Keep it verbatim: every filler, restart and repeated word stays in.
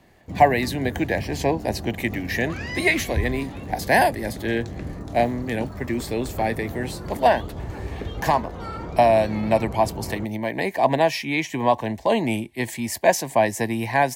Harezu Mikudesha, so that's good Kedushin. The Yeshlei, and he has to have, he has to, um, you know, produce those five acres of land. Comma. Uh, another possible statement he might make, if he specifies that he has